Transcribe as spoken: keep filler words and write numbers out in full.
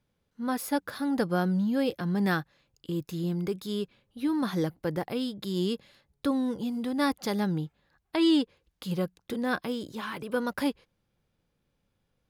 ꯃꯁꯛ ꯈꯪꯗꯕ ꯃꯤꯑꯣꯏ ꯑꯃꯅ ꯑꯦ. ꯇꯤ. ꯑꯦꯝ.ꯗꯒꯤ ꯌꯨꯝ ꯍꯜꯂꯛꯄꯗ ꯑꯩꯒꯤ ꯇꯨꯡ ꯏꯟꯗꯨꯅ ꯆꯠꯂꯝꯃꯤ꯫ ꯑꯩ ꯀꯤꯔꯛꯇꯨꯅ ꯑꯩ ꯌꯥꯔꯤꯕꯃꯈꯩ